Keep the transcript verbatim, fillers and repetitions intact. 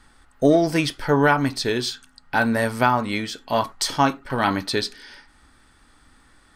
All these parameters and their values are type parameters.